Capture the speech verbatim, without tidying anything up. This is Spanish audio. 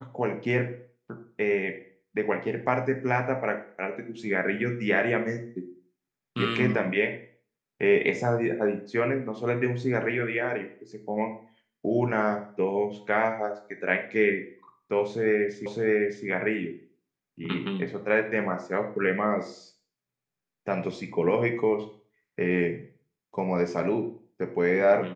cualquier, eh, de cualquier parte plata para comprarte tus cigarrillos diariamente. Y es que Mm, también eh, esas adi- adicciones no solo es de un cigarrillo diario, que se coman una, dos cajas que traen que doce ci- doce cigarrillos. Y ujú. eso trae demasiados problemas, tanto psicológicos eh, como de salud. Te puede dar